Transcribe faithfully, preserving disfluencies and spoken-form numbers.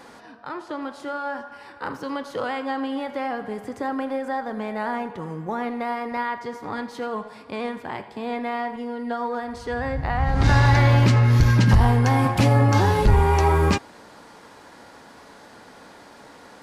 I'm so mature, I'm so mature, I got me a therapist to tell me there's other men I don't want that, I just want you. If I can't have you, no one should. I might, I might kill my